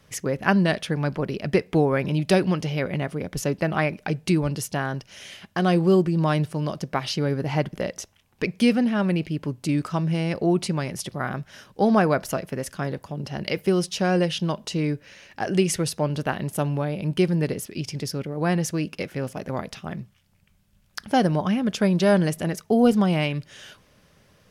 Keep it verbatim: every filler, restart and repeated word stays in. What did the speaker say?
with and nurturing my body a bit boring and you don't want to hear it in every episode, then I, I do understand. And I will be mindful not to bash you over the head with it. But given how many people do come here or to my Instagram or my website for this kind of content, it feels churlish not to at least respond to that in some way. And given that it's Eating Disorder Awareness Week, it feels like the right time. Furthermore, I am a trained journalist and it's always my aim